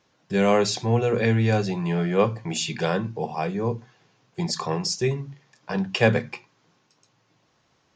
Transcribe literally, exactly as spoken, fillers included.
There are smaller areas in New York, Michigan, Ohio, Wisconsin, and Quebec.